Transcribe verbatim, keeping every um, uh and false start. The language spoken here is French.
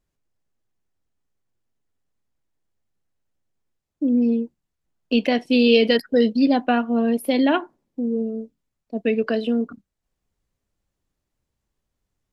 Oui. Et t'as fait d'autres villes à part euh, celle-là? Ou euh, t'as pas eu l'occasion?